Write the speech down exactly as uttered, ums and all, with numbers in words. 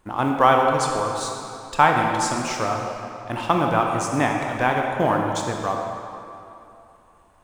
and unbridled his horse, tied him to some shrub, and hung about his neck a bag of corn which they brought.